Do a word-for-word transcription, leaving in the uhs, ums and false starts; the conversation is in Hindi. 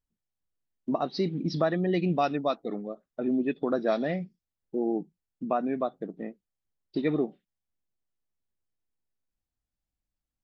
आपसे इस बारे में लेकिन बाद में बात करूंगा, अभी मुझे थोड़ा जाना है, तो बाद में बात करते हैं। ठीक है ब्रो।